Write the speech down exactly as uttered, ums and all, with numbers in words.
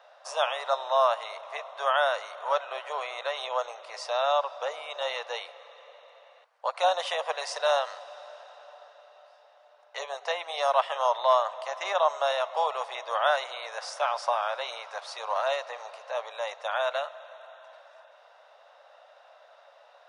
إلى الله في الدعاء واللجوء إليه والانكسار بين يديه. وكان شيخ الإسلام ابن تيمية رحمه الله كثيرا ما يقول في دعائه إذا استعصى عليه تفسير آية من كتاب الله تعالى: